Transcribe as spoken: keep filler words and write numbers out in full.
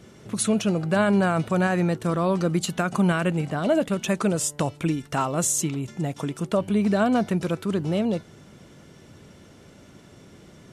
sunčanog dana, po najavi meteorologa, bit će tako narednih dana. Dakle, očekuje nas topliji talas ili nekoliko toplijih dana. Temperature dnevne